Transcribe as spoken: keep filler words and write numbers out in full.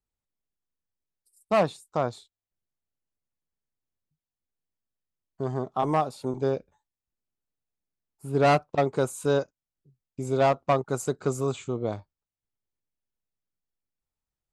Staj, staj. Hı hı. Ama şimdi Ziraat Bankası, Ziraat Bankası Kızıl Şube.